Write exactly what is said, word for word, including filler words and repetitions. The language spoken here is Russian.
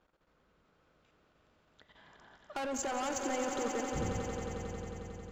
Арзамас на ютубе.